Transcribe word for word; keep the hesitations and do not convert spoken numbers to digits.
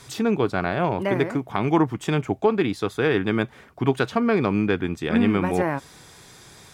붙이는 거잖아요. 네. 근데 그 광고를 붙이는 조건들이 있었어요. 예를 들면 구독자 천 명이 넘는다든지 아니면 음, 뭐